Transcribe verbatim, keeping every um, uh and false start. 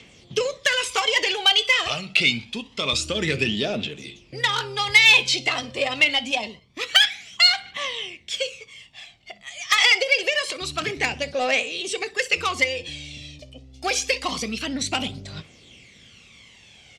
Tutta la storia dell'umanità? Anche in tutta la storia degli angeli. No, non è eccitante, Amenadiel. Che... A dire il vero sono spaventata, Chloe. Insomma, queste cose... Queste cose mi fanno spavento.